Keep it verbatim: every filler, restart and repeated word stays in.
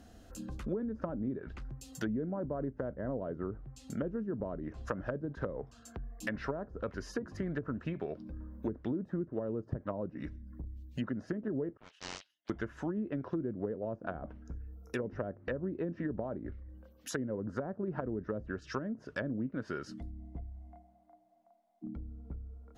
When it's not needed, the Yunmai Body Fat Analyzer measures your body from head to toe and tracks up to sixteen different people with Bluetooth wireless technology. You can sync your weight with the free included weight loss app. It'll track every inch of your body, so you know exactly how to address your strengths and weaknesses.